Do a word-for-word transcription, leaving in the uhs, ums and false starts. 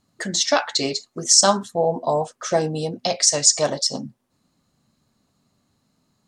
constructed with some form of chromium exoskeleton.